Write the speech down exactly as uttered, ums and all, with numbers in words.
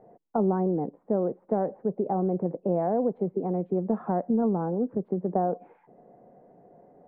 alignment. So it starts with the element of air, which is the energy of the heart and the lungs, which is about